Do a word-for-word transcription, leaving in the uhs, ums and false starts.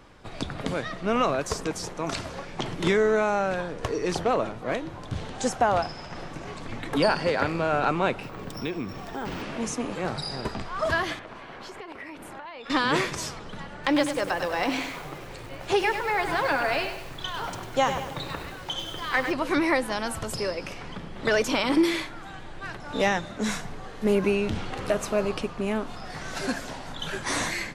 Wait, no, no, no, that's, that's, don't. You're, uh, Isabella, right? Just Bella. Yeah, hey, I'm, uh, I'm Mike Newton. Oh, nice to meet you. Yeah. yeah. Uh, she's got a great spike. Huh? I'm Jessica, by the way. Hey, you're from Arizona, right? Yeah. Aren't people from Arizona supposed to be, like, really tan? Yeah. Maybe that's why they kicked me out.